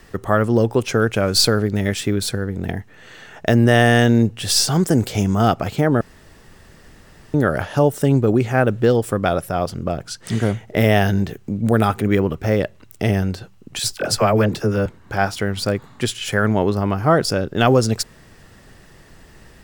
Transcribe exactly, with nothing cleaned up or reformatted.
We're part of a local church. I was serving there. She was serving there. And then just something came up. I can't remember. Or a health thing, but we had a bill for about a thousand bucks. Okay. And we're not going to be able to pay it. And just so I went to the pastor and was like, just sharing what was on my heart. Said, and I wasn't expecting